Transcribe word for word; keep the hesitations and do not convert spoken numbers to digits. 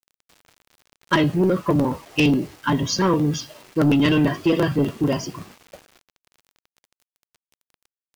Algunos como el "Allosaurus" dominaron las tierras del Jurásico.